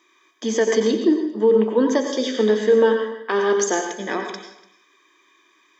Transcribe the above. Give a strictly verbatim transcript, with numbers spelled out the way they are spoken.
Die Satelliten wurden grundsätzlich von der Firma Arabsat in Auftrag